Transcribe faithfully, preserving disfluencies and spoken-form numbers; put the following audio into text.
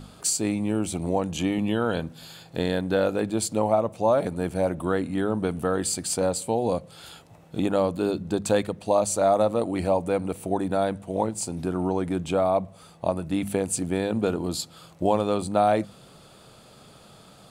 seniors and one junior, and and uh, they just know how to play, and they've had a great year and been very successful. Uh, you know, to, to take a plus out of it, we held them to forty-nine points and did a really good job on the defensive end, but it was one of those nights